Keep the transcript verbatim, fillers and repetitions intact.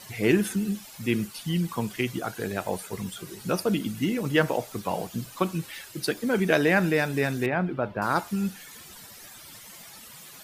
helfen, dem Team konkret die aktuelle Herausforderung zu lösen. Das war die Idee und die haben wir auch gebaut. Und konnten sozusagen immer wieder lernen, lernen, lernen, lernen über Daten,